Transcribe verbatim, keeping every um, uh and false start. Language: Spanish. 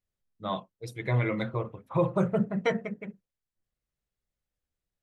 No, explícamelo mejor, por favor.